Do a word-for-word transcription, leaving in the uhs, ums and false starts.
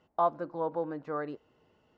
of the global majority.